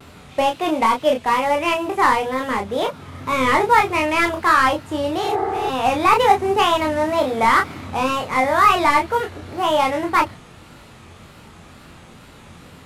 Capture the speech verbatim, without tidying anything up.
Cake ഉണ്ടാക്കിയെടുക്കാൻ ഒരു രണ്ട് സാധനങ്ങൾ മതി. അതുപോലെ തന്നെ നമുക്ക് ആഴ്ചയിൽ എല്ലാ ദിവസവും ചെയ്യണമെന്നൊന്നുമില്ല, അഥവാ എല്ലാവർക്കും ചെയ്യാനൊന്നും പറ്റും.